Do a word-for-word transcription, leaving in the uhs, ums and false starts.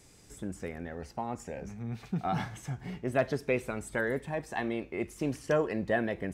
consistency in their responses. Mm-hmm. uh, so is that just based on stereotypes? I mean, it seems so endemic and